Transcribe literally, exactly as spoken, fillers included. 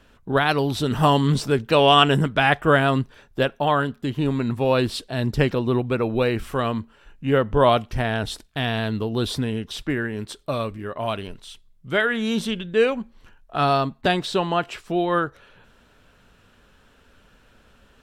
rattles and hums that go on in the background that aren't the human voice and take a little bit away from your broadcast and the listening experience of your audience. Very easy to do. Um, thanks so much for